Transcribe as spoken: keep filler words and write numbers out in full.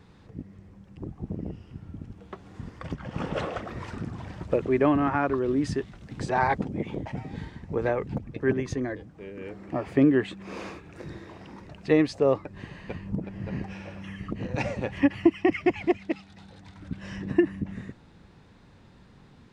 But we don't know how to release it exactly without releasing our our fingers. James still.